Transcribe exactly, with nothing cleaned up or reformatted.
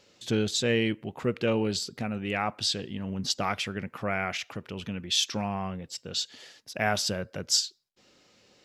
to say, well, crypto is kind of the opposite. You know, when stocks are going to crash, crypto is going to be strong. It's this, this asset that's